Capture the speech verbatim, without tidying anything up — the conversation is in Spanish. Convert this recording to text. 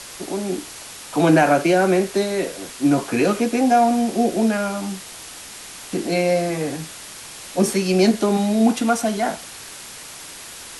un- como narrativamente, no creo que tenga un, un- una, eh, un seguimiento mucho más allá.